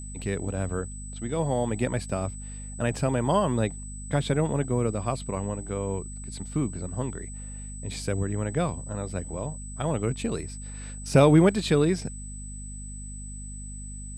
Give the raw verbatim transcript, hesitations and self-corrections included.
get whatever. So we go home, I get my stuff, and I tell my mom, like, gosh, I don't want to go to the hospital. I want to go get some food because I'm hungry. And she said, where do you want to go? And I was like, well, I want to go to Chili's. So we went to Chili's.